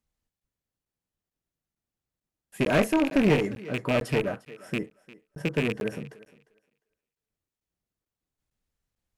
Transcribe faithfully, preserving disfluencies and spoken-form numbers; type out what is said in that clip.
Sí, a ese me gustaría ir, al Coachella. Sí, eso estaría interesante.